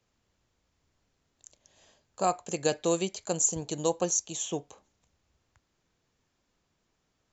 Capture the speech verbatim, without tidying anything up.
как приготовить константинопольский суп